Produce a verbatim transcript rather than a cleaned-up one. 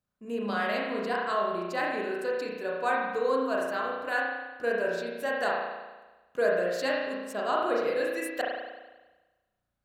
निमाणें म्हज्या आवडीच्या हिरोचो चित्रपट दोन वर्सां उपरांत प्रदर्शीत जाता. प्रदर्शन उत्सवाभशेनूच दिसता.